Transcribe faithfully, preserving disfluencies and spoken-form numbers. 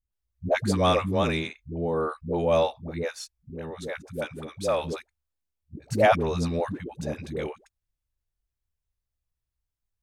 X amount of money, or, well, I guess everyone's going to have to fend for themselves. Like, it's capitalism, more people tend to go with